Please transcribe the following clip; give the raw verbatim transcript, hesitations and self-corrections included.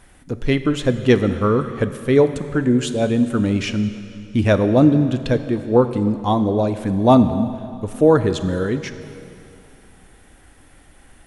The papers had given her had failed to produce that information. He had a London detective working on the life in London before his marriage,